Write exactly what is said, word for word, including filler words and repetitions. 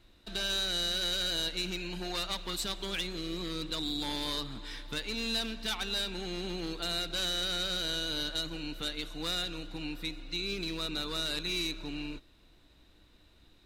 آبائهم هو أقسط عند الله فإن لم تعلموا آباءهم فإخوانكم في الدين ومواليكم